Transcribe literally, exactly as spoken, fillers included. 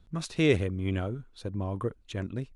Must hear him, you know, said Margaret gently.